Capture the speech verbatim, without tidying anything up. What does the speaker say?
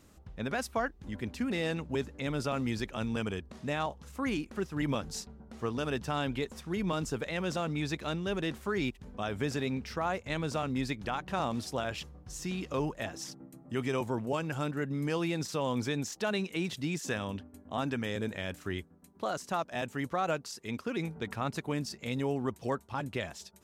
And the best part, you can tune in with Amazon Music Unlimited, now free for three months. For a limited time, get three months of Amazon Music Unlimited free by visiting tryamazonmusic.com slash COS. You'll get over one hundred million songs in stunning H D sound, on demand and ad-free, plus top ad-free products, including the Consequence Annual Report podcast.